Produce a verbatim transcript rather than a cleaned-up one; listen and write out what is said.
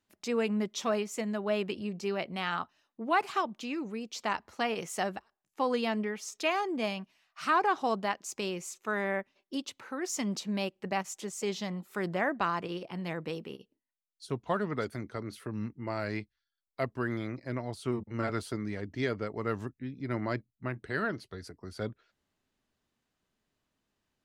doing the choice in the way that you do it now. What helped you reach that place of fully understanding how to hold that space for each person to make the best decision for their body and their baby? So part of it, I think, comes from my upbringing and also medicine, the idea that whatever, you know, my, my parents basically said,